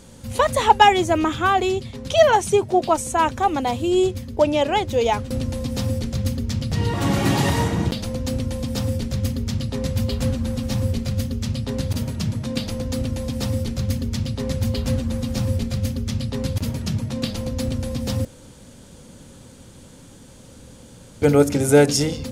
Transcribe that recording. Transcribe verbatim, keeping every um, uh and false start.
Fuata habari za mahali kila siku kwa saa kama na hii kwenye redio yako. Wapendwa wasikilizaji,